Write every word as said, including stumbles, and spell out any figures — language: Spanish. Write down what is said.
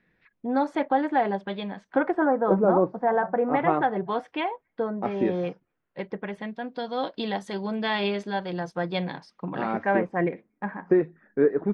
No sé cuál es la de las ballenas. Creo que solo hay Es dos, la ¿no? O dos. sea, la primera es la Ajá, del bosque, así es. donde eh, te presentan todo, y la segunda es la de las ballenas, como la que acaba Así de es. salir. Ajá. Sí, eh,